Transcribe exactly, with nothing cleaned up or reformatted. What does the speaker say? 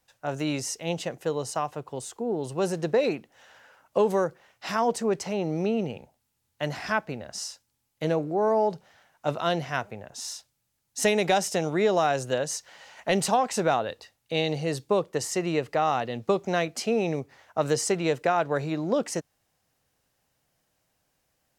of these ancient philosophical schools was a debate over how to attain meaning and happiness in a world of unhappiness. Saint Augustine realized this and talks about it in his book, The City of God, in book nineteen of The City of God, where he looks at